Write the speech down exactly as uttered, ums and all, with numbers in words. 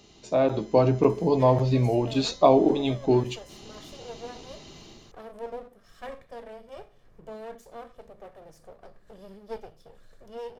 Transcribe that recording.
Sado pode propor novos emojis ao Unicode. और वो लोग हाइट कर रहे हैं बर्ड्स और हिपोपोटामस को। अब ये देखिए, ये